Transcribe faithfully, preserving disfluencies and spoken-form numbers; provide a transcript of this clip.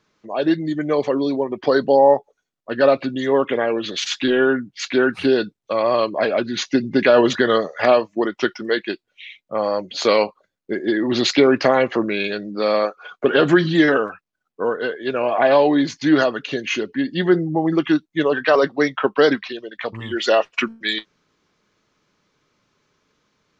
I didn't even know if I really wanted to play ball. I got out to New York and I was a scared, scared kid. Um, I, I just didn't think I was going to have what it took to make it. Um, so it, it was a scary time for me. And uh, but every year, or you know, I always do have a kinship. Even when we look at you know like a guy like Wayne Corbett who came in a couple mm. of years after me.